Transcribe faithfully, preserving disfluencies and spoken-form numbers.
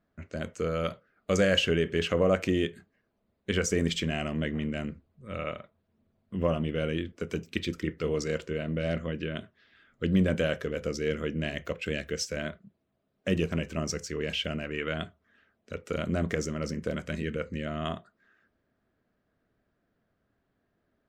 Tehát az első lépés, ha valaki, és ezt én is csinálom meg minden valamivel, tehát egy kicsit kriptóhoz értő ember, hogy, hogy mindent elkövet azért, hogy ne kapcsolják össze egyetlen egy tranzakcióját se a nevével. Tehát nem kezdem el az interneten hirdetni a